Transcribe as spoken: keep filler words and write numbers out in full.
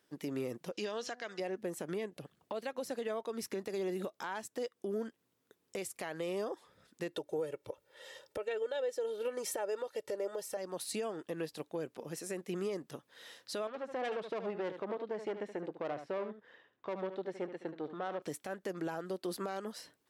sentimiento. Y vamos a cambiar el pensamiento. Otra cosa que yo hago con mis clientes, que yo les digo, hazte un escaneo de tu cuerpo. Porque algunas veces nosotros ni sabemos que tenemos esa emoción en nuestro cuerpo, ese sentimiento. So, vamos a cerrar los ojos y ver cómo tú te sientes en tu corazón, cómo tú te sientes en tus manos. ¿Te están temblando tus manos?